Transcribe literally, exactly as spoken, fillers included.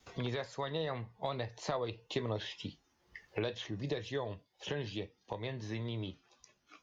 Nie zasłaniają one całej ciemności, lecz widać ją wszędzie pomiędzy nimi.